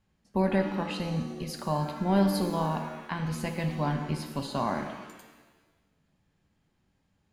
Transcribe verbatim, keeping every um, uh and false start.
border crossing is called Moelsola and the second one is Fossard.